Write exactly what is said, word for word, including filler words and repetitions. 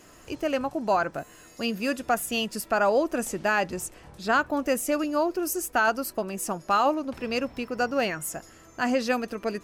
e Telêmaco Borba. O envio de pacientes para outras cidades já aconteceu em outros estados, como em São Paulo, no primeiro pico da doença. Na região metropolitana